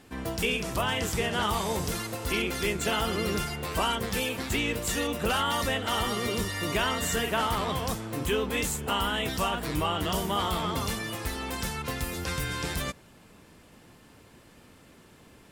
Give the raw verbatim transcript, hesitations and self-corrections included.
Ich weiß genau, ich bin dran, fang ich dir zu glauben an. Ganz egal, du bist einfach Mann, oh Mann.